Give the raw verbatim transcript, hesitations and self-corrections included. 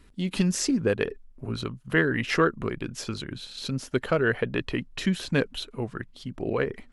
You can see that it was a very short-bladed scissors, since the cutter had to take two snips over to keep away.